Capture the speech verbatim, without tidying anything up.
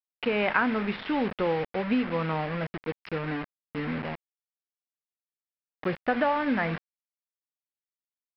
che hanno vissuto o vivono una situazione simile. Questa donna